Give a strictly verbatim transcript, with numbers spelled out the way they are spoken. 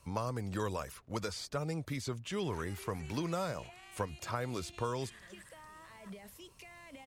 Mom in your life with a stunning piece of jewelry from Blue Nile. From timeless pearls